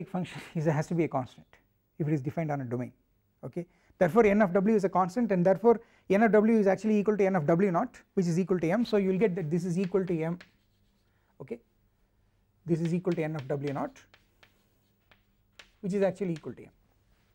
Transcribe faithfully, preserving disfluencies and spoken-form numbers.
function is has to be a constant if it is defined on a domain, okay. Therefore n of w is a constant and therefore n of w is actually equal to n of w naught, which is equal to m, so you will get that this is equal to m, okay, this is equal to n of w naught, which is actually equal to m.